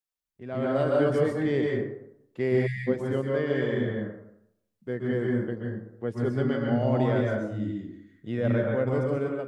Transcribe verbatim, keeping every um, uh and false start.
Y la verdad, yo sé que, que en cuestión de, de, que- de- de- cuestión de memorias y, y de recuerdos, tú eres la